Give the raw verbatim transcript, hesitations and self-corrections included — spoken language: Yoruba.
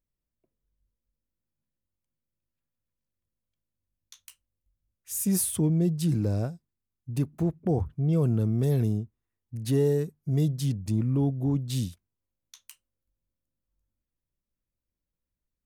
síso méjìlá di púpọ̀ ní ọ̀nà mẹ́rin jẹ́ méjìdínlógójì.